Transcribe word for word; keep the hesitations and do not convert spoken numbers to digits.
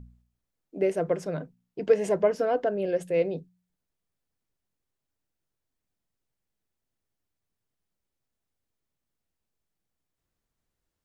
de esa persona. Y pues esa persona también lo esté de mí.